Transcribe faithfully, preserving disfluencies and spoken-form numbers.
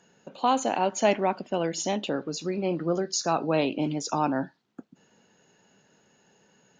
The plaza outside Rockefeller Center was renamed Willard Scott Way in his honor.